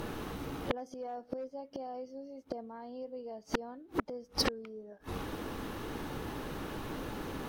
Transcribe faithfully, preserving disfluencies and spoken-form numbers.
La ciudad fue saqueada y su sistema de irrigación destruido.